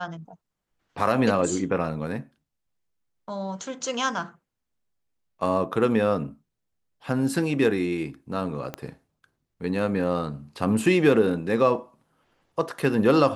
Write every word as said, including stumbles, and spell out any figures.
하는 거. 바람이 나가지고 그치? 이별하는 거네. 어, 둘 중에 하나. 아, 그러면 환승 이별이 나은 것 같아. 왜냐하면 잠수 이별은 내가 어떻게든 연락